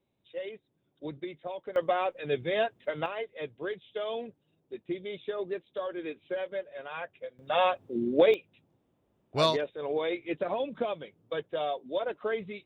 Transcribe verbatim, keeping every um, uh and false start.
Chase would be talking about an event tonight at Bridgestone. The T V show gets started at seven, and I cannot wait. Well, I guess in a way, it's a homecoming. But uh, what a crazy